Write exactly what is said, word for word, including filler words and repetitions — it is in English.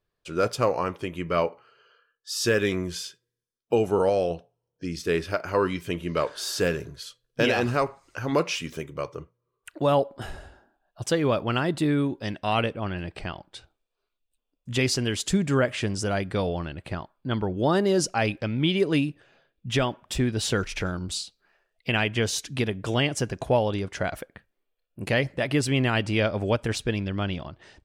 That's how I'm thinking about settings overall these days. How, how are you thinking about settings? And, yeah. and how, how much do you think about them? Well, I'll tell you what, when I do an audit on an account, Jason, there's two directions that I go on an account. Number one is I immediately jump to the search terms and I just get a glance at the quality of traffic. Okay? That gives me an idea of what they're spending their money on.